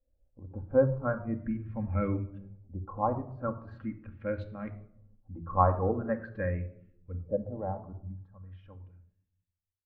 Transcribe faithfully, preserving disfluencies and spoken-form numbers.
It was the first time he had been from home, and he cried himself to sleep the first night, and he cried all the next day when sent around with meat on his shoulder.